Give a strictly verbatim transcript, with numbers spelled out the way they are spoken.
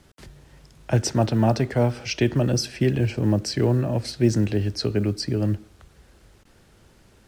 Als Mathematiker versteht man es, viel Information aufs Wesentliche zu reduzieren.